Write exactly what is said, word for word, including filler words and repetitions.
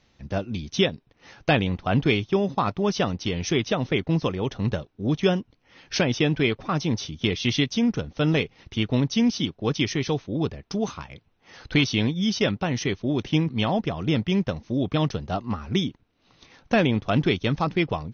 的李健，带领团队优化多项减税降费工作流程的吴娟，率先对跨境企业实施精准分类，提供精细国际税收服务的朱海，推行一线办税服务厅秒表练兵等服务标准的马丽，带领团队研发推广